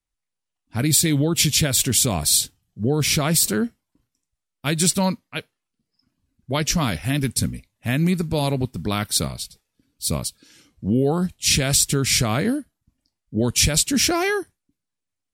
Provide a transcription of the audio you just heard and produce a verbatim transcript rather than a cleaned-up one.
How do you say Worcestershire sauce? Worcester? I just don't... I, why try? Hand it to me. Hand me the bottle with the black sauce. Sauce. Worcestershire? Worcestershire?